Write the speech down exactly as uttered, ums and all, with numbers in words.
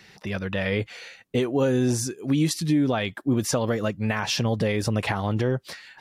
the other day. It was, we used to do like, we would celebrate like national days on the calendar.